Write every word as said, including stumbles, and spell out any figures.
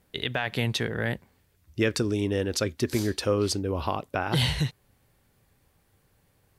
back into it, right? You have to lean in. It's like dipping your toes into a hot bath.